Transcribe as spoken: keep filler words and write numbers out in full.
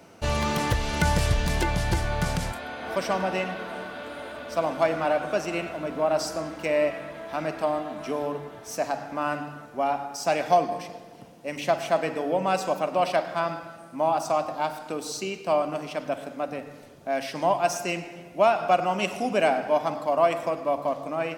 خوش آمدین. سلام های مرا بپذیرین. امیدوار هستم که همتان جور، صحتمند و سر حال باشید. امشب شب دوم است و فردا شب هم ما از ساعت هفت و سی تا نه شب در خدمت شما هستیم و برنامه خوب را با همکارای خود با کارکنای